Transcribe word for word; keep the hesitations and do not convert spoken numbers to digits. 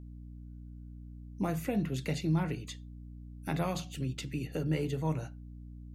My friend was getting married, and asked me to be her maid of honour.